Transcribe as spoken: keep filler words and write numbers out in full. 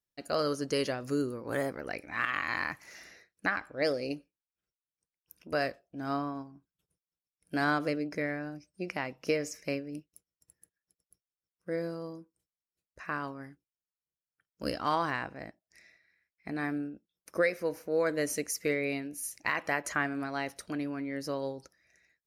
like, oh, it was a deja vu or whatever. Like, nah, not really. But no, no, baby girl, you got gifts, baby. Real power. We all have it. And I'm grateful for this experience at that time in my life, twenty-one years old,